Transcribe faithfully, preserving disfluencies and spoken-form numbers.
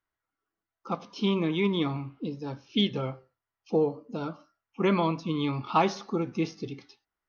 Captina Union is the feeder for the Fremont Union High School District.